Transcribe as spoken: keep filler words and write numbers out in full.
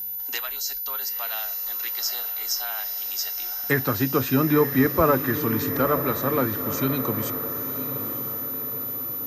de varios sectores para enriquecer esa iniciativa. Esta situación dio pie para que solicitara aplazar la discusión en comisión.